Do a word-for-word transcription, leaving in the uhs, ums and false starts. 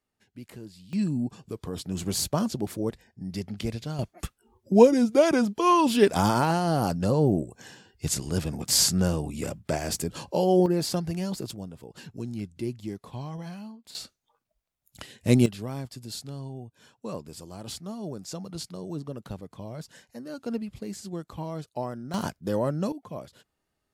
because you, the person who's responsible for it, didn't get it up. What is that? Is bullshit. Ah, no. It's living with snow, you bastard. Oh, there's something else that's wonderful. When you dig your car out and you drive to the snow, well, there's a lot of snow, and some of the snow is going to cover cars, and there are going to be places where cars are not. There are no cars.